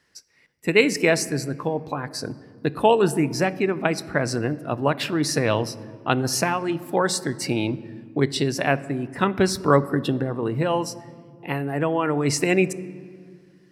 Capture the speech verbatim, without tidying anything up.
Today's guest is Nicole Plaxton. Nicole is the Executive Vice President of Luxury Sales on the Sally Forster team, which is at the Compass Brokerage in Beverly Hills. And I don't want to waste any time.